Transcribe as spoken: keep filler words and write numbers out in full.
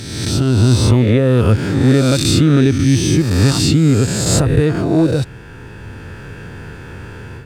incendiaire, où les maximes les plus subversives sapaient audacieuses.